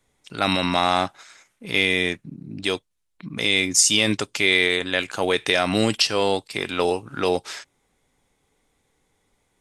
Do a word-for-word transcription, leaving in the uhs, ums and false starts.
La mamá, eh, yo eh, siento que le alcahuetea mucho, que lo, lo